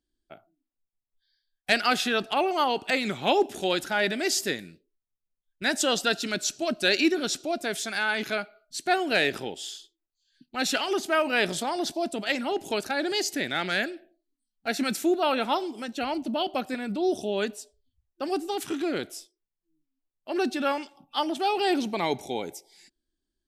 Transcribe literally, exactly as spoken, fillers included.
En als je dat allemaal op één hoop gooit, ga je de mist in. Net zoals dat je met sporten, iedere sport heeft zijn eigen spelregels. Maar als je alle spelregels van alle sporten op één hoop gooit, ga je de mist in. Amen. Als je met voetbal je hand, met je hand de bal pakt en in het doel gooit, dan wordt het afgekeurd. Omdat je dan alle spelregels op een hoop gooit.